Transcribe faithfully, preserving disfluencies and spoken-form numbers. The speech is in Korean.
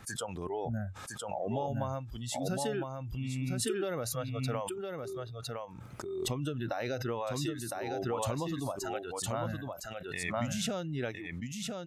있을 정도로 네. 좀 어마어마한 네. 분이시고 사실 어마어마한 분이시고 음, 사실 좀 전에 말씀하신 것처럼 음, 좀 전에 말씀하신 것처럼 그 점점 이제 나이가 들어가 점점 이제 나이가 들어가 젊어서도 마찬가지였지만 젊어서도 마찬가지였지만 예, 뮤지션이라기 예, 뮤지션